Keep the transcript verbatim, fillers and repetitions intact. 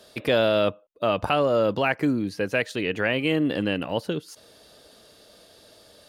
like a, a pile of black ooze that's actually a dragon, and then also